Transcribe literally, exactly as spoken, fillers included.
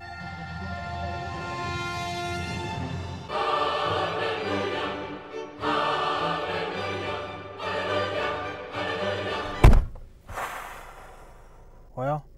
뭐야?